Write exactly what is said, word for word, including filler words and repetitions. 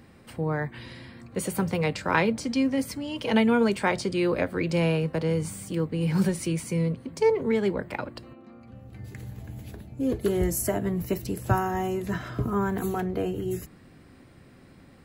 for. This is something I tried to do this week, and I normally try to do every day, but as you'll be able to see soon, it didn't really work out. It is seven fifty-five on a Monday evening.